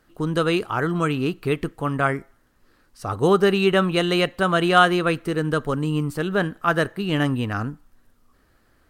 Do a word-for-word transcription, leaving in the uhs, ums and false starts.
குந்தவை அருள்மொழியை கேட்டுக்கொண்டாள். சகோதரியிடம் எல்லையற்ற மரியாதை வைத்திருந்த பொன்னியின் செல்வன் அதற்கு இணங்கினான்.